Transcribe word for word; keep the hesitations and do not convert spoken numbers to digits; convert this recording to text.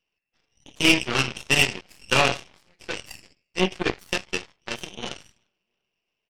He came to understand its dodgy tricks and to accept it as it was.